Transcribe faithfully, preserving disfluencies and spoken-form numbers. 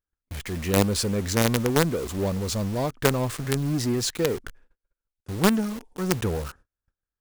Mister Jameson examined the windows. One was unlocked and offered an easy escape. The window or the door?